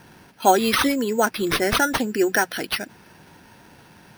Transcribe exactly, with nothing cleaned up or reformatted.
可以書面或填寫申請表格提出